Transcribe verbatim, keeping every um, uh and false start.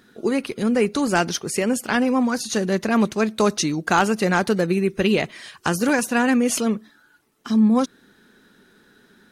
uvijek onda i tu zadršku. S jedne strane imam osjećaj da je trebamo otvoriti oči i ukazati joj na to da vidi prije, a s druge strane mislim, a možda